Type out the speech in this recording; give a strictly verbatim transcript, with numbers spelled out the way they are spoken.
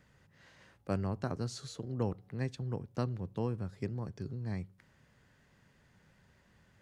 Và nó tạo ra sự xung đột ngay trong nội tâm của tôi và khiến mọi thứ ngày